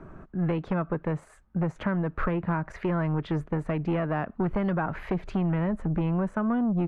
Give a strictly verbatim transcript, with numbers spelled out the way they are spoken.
they came up with this this term, the praecox feeling, which is this idea that within about fifteen minutes of being with someone, you